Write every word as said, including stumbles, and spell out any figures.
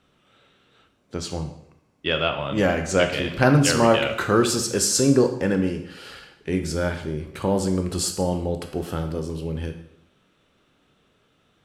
This one. Yeah, that one. Yeah, exactly. Okay. Penance Mark curses a single enemy. Exactly. Causing them to spawn multiple phantasms when hit.